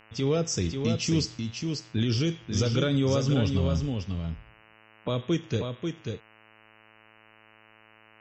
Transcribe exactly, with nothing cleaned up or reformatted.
мотиваций и чувств, и чувств лежит, лежит за гранью возможного. возможного. Попытка, попытка